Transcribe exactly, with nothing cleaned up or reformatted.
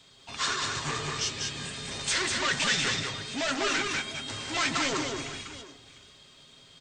Take my kingdom, my women, my gold!